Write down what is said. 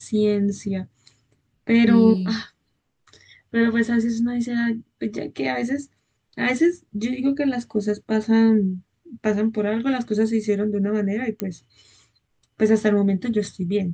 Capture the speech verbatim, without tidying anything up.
ciencia, pero, Sí, ah, pero pues a veces uno dice, "Ay, pues ya que a veces, a veces yo digo que las cosas pasan, pasan por algo, las cosas se hicieron de una manera y pues, pues hasta el momento yo estoy bien.